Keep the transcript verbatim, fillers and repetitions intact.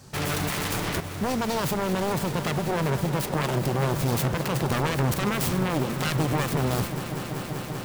Bienvenidos y bienvenidos a este capítulo novecientos cuarenta y nueve de Cines Apertos. ¿Qué tal? ¿Cómo estamos? Muy bien, capítulo